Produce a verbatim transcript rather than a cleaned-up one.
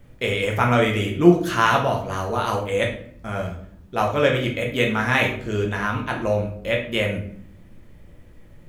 เอ๋ฟังเราดีๆลูกค้าบอกเราว่าเอาเอสเออเราก็เลยไปหยิบเอสเย็นมาให้คือน้ำอัดลมเอสเย็น